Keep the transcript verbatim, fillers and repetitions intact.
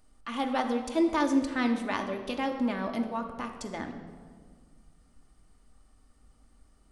I had rather ten thousand times rather get out now and walk back to them.